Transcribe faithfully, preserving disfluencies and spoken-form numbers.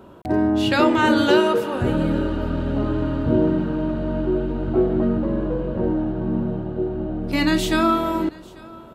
Show my love for you. Can I show